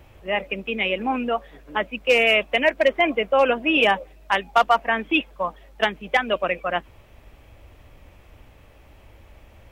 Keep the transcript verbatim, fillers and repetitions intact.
de Argentina y el mundo, así que tener presente todos los días al Papa Francisco transitando por el corazón